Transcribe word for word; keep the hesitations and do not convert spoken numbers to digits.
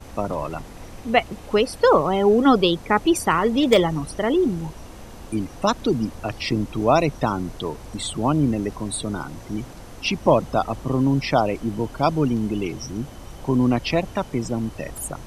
parola. Beh, questo è uno dei capisaldi della nostra lingua. Il fatto di accentuare tanto i suoni nelle consonanti ci porta a pronunciare i vocaboli inglesi con una certa pesantezza.